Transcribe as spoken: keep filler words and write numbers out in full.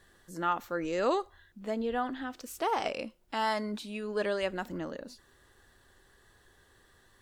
is not for you, then you don't have to stay. And you literally have nothing to lose.